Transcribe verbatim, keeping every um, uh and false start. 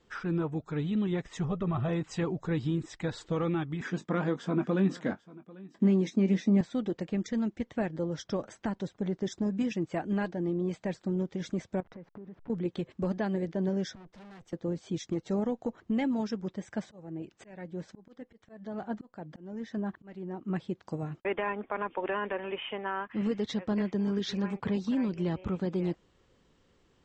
Шина в Україну, як цього домагається українська сторона. Більше з Праги Оксана Пеленська. Нинішнє рішення суду таким чином підтвердило, що статус політичного біженця, наданий Міністерством внутрішніх справ Чеської Республіки Богданові Данилишину тринадцятого січня цього року, не може бути скасований. Це Радіо Свобода підтвердила адвокат Данилишина Маріна Махіткова. Видання пана Богдана Данилишина. Видача пана Данилишина в Україну для проведення